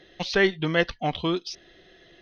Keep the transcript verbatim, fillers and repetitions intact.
conseille de mettre entre